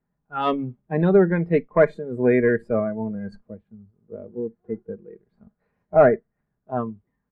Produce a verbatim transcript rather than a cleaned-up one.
Um, I know they're going to take questions later, so I won't ask questions. Uh, we'll take that later. So, all right. Um,